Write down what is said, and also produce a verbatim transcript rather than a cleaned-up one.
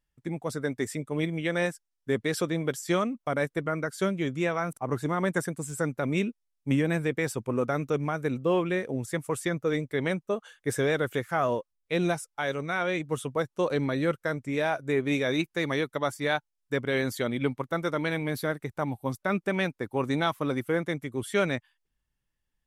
Tuvimos con setenta y cinco mil millones de pesos de inversión para este plan de acción y hoy día van aproximadamente a ciento sesenta mil millones de pesos. Por lo tanto, es más del doble, un cien por ciento de incremento que se ve reflejado en las aeronaves y, por supuesto, en mayor cantidad de brigadistas y mayor capacidad de prevención. Y lo importante también es mencionar que estamos constantemente coordinados con las diferentes instituciones